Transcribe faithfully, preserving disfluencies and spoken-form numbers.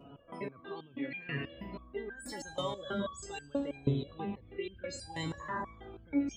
in the palm of your hand. Investors of all levels find what they need with the Thinkorswim app.